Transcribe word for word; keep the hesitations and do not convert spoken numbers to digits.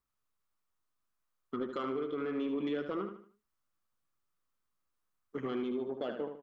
अब एक काम करो, तुमने नींबू लिया था ना? हाँ, नींबू को काटो।